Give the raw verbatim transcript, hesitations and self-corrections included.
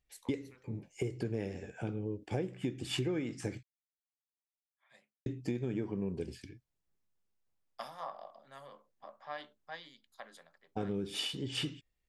ですか？いや、それとも。えっとね、あの、パイキューって白い酒っはい。ていうのをよく飲んだりする。ああ、なるほど。パ、パイ、パイカルじゃなくてあの、パイ。しし